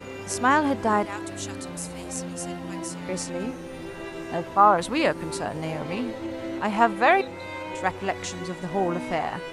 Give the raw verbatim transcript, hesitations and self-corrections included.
The smile had died out of Chateau's face, and he said quite seriously, "As far as we are concerned, Naomi, I have very recollections of the whole affair.